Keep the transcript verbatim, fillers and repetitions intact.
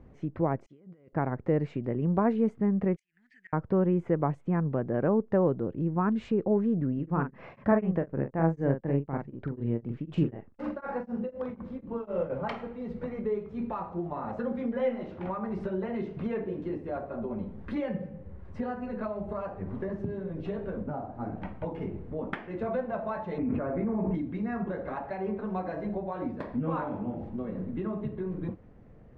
situație de caracter și de limbaj este întreținut de actorii Sebastian Bădărău, Teodor Ivan și Ovidiu Ivan, care interpretează trei partituri dificile. Dacă suntem o echipă, hai să fim spirit de echipă acum, să nu fim leneși, cum oamenii sunt leneși, pierd din chestia asta, Doni. Pierd! Ții la tine ca un frate, putem să începem? Da, hai. Ok, bun. Deci avem de-a face aici, vine un tip bine îmbrăcat care intră în magazin cu o valiză. Nu, nu, nu, nu e. Vine un tip...